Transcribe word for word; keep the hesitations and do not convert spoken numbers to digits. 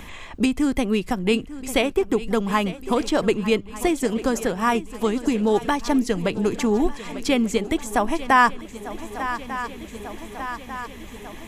Bí thư Thành ủy khẳng định sẽ tiếp tục đồng hành, hỗ trợ bệnh viện xây dựng cơ sở hai với quy mô ba trăm giường bệnh nội trú trên diện tích sáu héc ta.